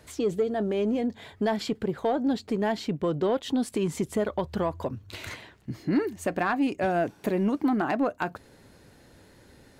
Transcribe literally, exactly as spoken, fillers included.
je zdaj namenjen naši prihodnosti, naši bodočnosti in sicer otrokom. Se pravi, trenutno najbolj aktualno